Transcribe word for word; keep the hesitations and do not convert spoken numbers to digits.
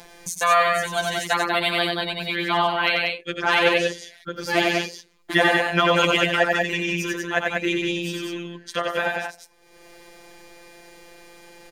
Stars when they stop winning, like here's all right. Good night, good night. Yeah, no, again, I think they need to, I think they need to start fast.